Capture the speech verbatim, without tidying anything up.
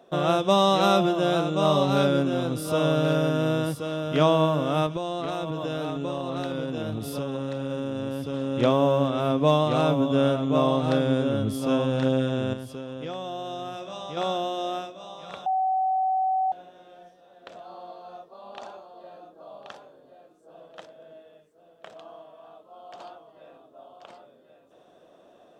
أبا عبد الله بن حسين يا أبا عبد الله بن حسين يا أبا عبد الله بن حسين